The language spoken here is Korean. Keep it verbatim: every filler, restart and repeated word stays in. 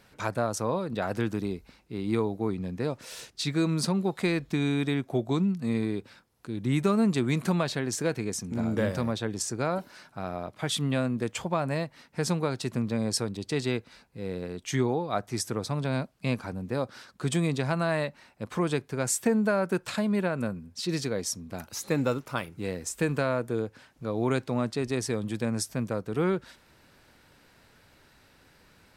받아서 이제 아들들이 이어오고 있는데요. 지금 선곡해 드릴 곡은 예, 그 리더는 이제 윈턴 마샬리스가 되겠습니다. 네. 윈턴 마샬리스가 아, 팔십 년대 초반에 혜성과 같이 등장해서 이제 재즈의 주요 아티스트로 성장해 가는데요. 그 중에 이제 하나의 프로젝트가 스탠다드 타임이라는 시리즈가 있습니다. 스탠다드 타임. 예, 스탠다드 그러니까 오랫동안 재즈에서 연주되는 스탠다드를